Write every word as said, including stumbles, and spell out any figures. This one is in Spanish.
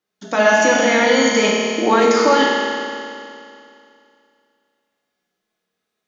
Palacios reales de Whitehall